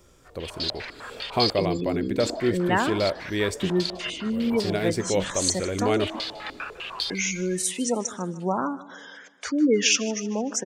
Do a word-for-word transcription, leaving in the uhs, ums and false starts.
Niin hankalampaa, niin pitäisi pystyä sillä viestiä siinä ensikohtaamisella. Je suis en train de voir tous les changements